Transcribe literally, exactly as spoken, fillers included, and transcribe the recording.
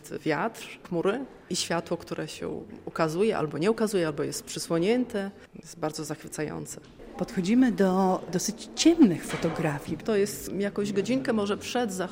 Wiatr, chmury i światło, które się ukazuje albo nie ukazuje, albo jest przysłonięte, jest bardzo zachwycające. Podchodzimy do dosyć ciemnych fotografii. To jest jakoś godzinkę może przed zachodem.